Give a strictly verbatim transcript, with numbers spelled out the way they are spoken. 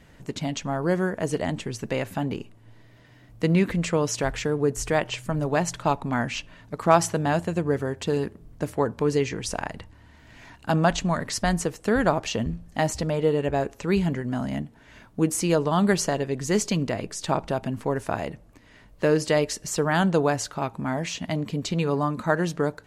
the Tantramar River as it enters the Bay of Fundy. The new control structure would stretch from the West Cock Marsh across the mouth of the river to the Fort Beauséjour side. A much more expensive third option, estimated at about three hundred million dollars, would see a longer set of existing dikes topped up and fortified. Those dikes surround the West Cock Marsh and continue along Carter's Brook